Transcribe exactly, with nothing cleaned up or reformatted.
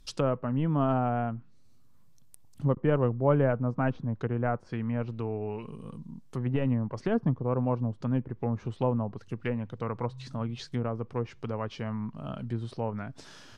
что помимо, во-первых, более однозначной корреляции между поведением и последствиями, которые можно установить при помощи условного подкрепления, которое просто технологически гораздо проще подавать, чем безусловное,